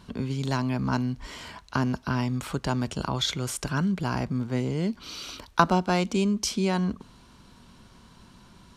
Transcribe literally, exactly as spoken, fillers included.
wie lange man an einem Futtermittelausschluss dranbleiben will. Aber bei den Tieren,